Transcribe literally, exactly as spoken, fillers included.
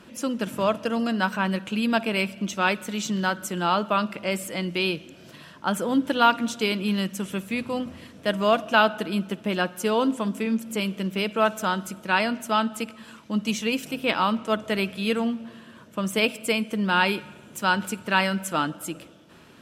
Umsetzung der Forderungen nach einer klimagerechten Schweizerischen Nationalbank S N B. Als Unterlagen stehen Ihnen zur Verfügung der Wortlaut der Interpellation vom fünfzehnten Februar zweitausenddreiundzwanzig und die schriftliche Antwort der Regierung vom sechzehnten Mai zweitausenddreiundzwanzig.